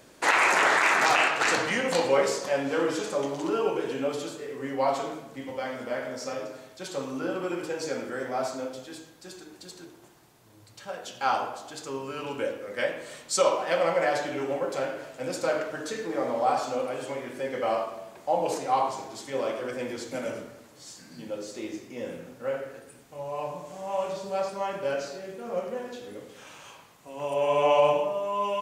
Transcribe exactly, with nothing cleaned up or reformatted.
It's a beautiful voice, and there was just a little bit, you know, just re-watching people back in the back in the sides, just a little bit of intensity on the very last note, to just, just, to, just to touch out, just a little bit, okay? So, Evan, I'm going to ask you to do it one more time, and this time, particularly on the last note, I just want you to think about almost the opposite. Just feel like everything just kind of, you know, stays in, right? Oh, oh, just the last line, that's it, oh, right, here we go. Oh.